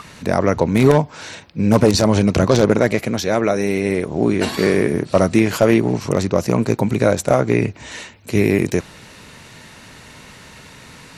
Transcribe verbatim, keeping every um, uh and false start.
de hablar conmigo, no pensamos en otra cosa. Es verdad que es que no se habla de, uy, es que para ti, Javi, uf, la situación, qué complicada está, que, que te...